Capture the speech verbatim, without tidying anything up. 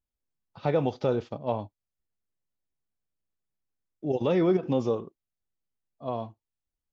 حاجة مختلفة اه. والله وجهة نظر. اه